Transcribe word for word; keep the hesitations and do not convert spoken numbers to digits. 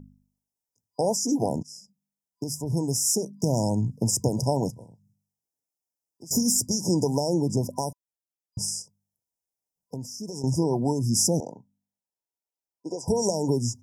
All she wants is for him to sit down and spend time with her. He's speaking the language of actions, and she doesn't hear a word he's saying. Because her language